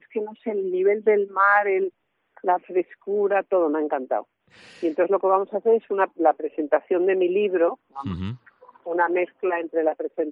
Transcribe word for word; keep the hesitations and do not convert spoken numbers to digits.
es que no sé, el nivel del mar, el, la frescura, todo me ha encantado. Y entonces lo que vamos a hacer es una la presentación de mi libro, uh-huh. una mezcla entre la presentación